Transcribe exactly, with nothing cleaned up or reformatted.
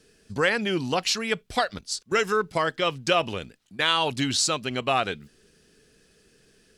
Brand new luxury apartments. River Park of Dublin. Now do something about it.